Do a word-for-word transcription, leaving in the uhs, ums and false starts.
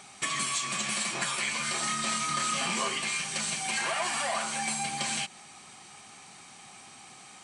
Round one.